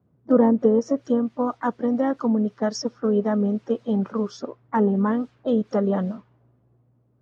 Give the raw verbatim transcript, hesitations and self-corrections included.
Durante ese tiempo aprende a comunicarse fluidamente en ruso, alemán e italiano.